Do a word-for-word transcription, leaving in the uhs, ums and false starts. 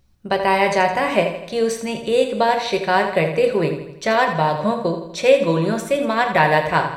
बताया जाता है कि उसने एक बार शिकार करते हुए चार बाघों को छह गोलियों से मार डाला था।